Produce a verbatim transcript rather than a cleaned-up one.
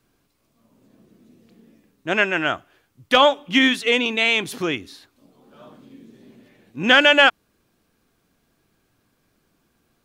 No, no, no, no. Don't use any names, please. No, no, no.